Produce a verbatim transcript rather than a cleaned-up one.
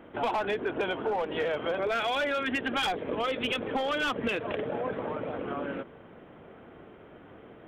Fan inte telefonjävel. Oj, vad vi sitter fast. Oj, vi kan ta i vattnet.